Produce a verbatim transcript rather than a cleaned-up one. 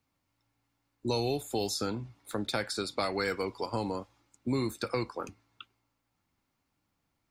Lowell Fulson, from Texas by way of Oklahoma, moved to Oakland.